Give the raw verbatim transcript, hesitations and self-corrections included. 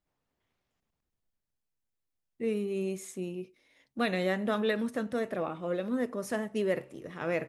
Sí, sí. Bueno, ya no hablemos tanto de trabajo, hablemos de cosas divertidas. A ver,